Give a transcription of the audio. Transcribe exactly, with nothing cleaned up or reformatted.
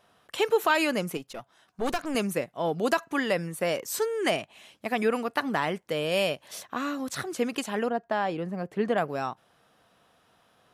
캠프파이어 냄새 있죠. 모닥 냄새, 어, 모닥불 냄새, 순내, 약간 이런 거 딱 날 때, 아, 참 재밌게 잘 놀았다 이런 생각 들더라고요.